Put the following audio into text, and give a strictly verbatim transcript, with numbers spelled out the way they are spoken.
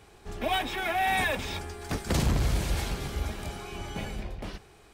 Watch your heads!